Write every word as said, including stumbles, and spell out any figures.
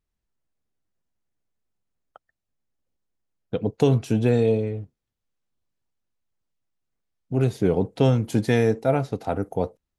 어떤 주제, 모르겠어요. 어떤 주제에 따라서 다를 것 같아요.